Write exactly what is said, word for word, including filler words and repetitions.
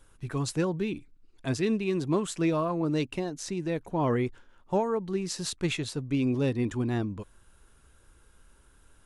because they'll be, as Indians mostly are when they can't see their quarry, horribly suspicious of being led into an ambush.